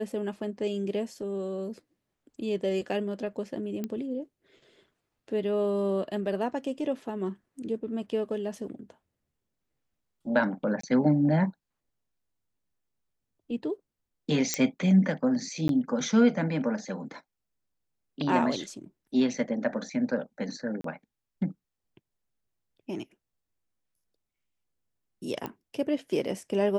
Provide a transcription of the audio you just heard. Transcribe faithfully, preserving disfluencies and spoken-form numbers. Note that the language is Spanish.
ser una fuente de ingresos y dedicarme a otra cosa en mi tiempo libre. Pero en verdad, ¿para qué quiero fama? Yo me quedo con la segunda. Vamos por la segunda. ¿Y tú? El setenta coma cinco. Yo voy también por la segunda. Y, ah, la buenísimo. Y el setenta por ciento pensó igual. Genial. Ya. ¿Qué prefieres? ¿Que el algodón